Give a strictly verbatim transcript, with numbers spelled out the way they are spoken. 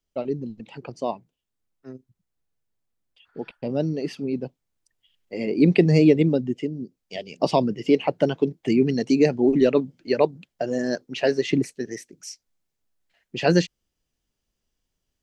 عليه ان الامتحان كان صعب. مم. وكمان اسمه ايه ده، آه، يمكن هي دي المادتين يعني اصعب مادتين. حتى انا كنت يوم النتيجه بقول يا رب يا رب انا مش عايز اشيل statistics، مش عايز اشيل